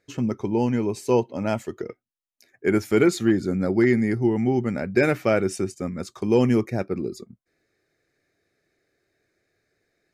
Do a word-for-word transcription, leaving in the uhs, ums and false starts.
from the colonial assault on Africa. It is for this reason that we in the Uhuru movement identify the system as colonial capitalism.